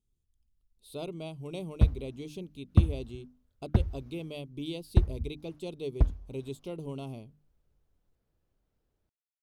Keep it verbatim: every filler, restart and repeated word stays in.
Sir ਮੈਂ ਹੁਣੇ ਹੁਣੇ ਗ੍ਰੈਜੂਏਸ਼ਨ ਕੀਤੀ ਹੈ ਜੀ ਅਤੇ ਅੱਗੇ ਮੈਂ ਬੀ ਐੱਸ ਸੀ ਐਗਰੀਕਲਚਰ ਦੇ ਵਿੱਚ ਰਜਿਸਟਰਡ ਹੋਣਾ ਹੈ।